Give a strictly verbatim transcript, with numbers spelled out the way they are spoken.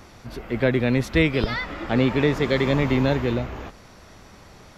एका ठिकाणी स्टे केला आणि इकडेच एका ठिकाणी डिनर केला.